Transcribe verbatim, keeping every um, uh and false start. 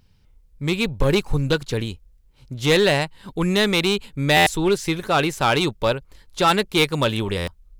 मिगी बड़ी खुंधक चढ़ी जेल्लै उ'न्नै मेरी मैसूर सिल्क आह्‌ली साड़ी उप्पर चानक केक मली ओड़ेआ।